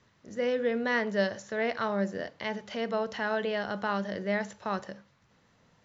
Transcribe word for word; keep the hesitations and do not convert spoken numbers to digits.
They remained three hours at table telling about their sport.